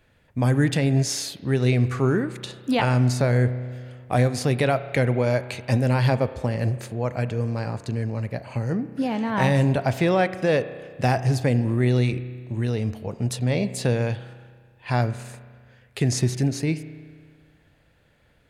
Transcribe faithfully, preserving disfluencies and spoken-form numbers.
my routine's really improved. Yeah. Um, so I obviously get up, go to work, and then I have a plan for what I do in my afternoon when I get home. Yeah, nice. And I feel like that that has been really, really important to me, to have consistency.